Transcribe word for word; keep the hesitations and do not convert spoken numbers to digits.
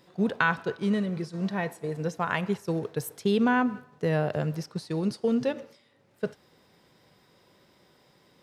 GutachterInnen im Gesundheitswesen. Das war eigentlich so das Thema der ähm, Diskussionsrunde.